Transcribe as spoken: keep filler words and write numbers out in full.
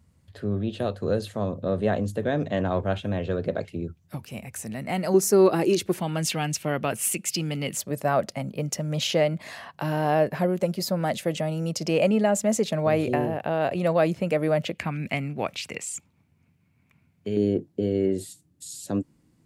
to reach out to us from uh, via Instagram, and our production manager will get back to you. Okay, excellent. And also, uh, each performance runs for about sixty minutes without an intermission. Uh, Haru, thank you so much for joining me today. Any last message on why you. Uh, uh, you know why you think everyone should come and watch this? It is something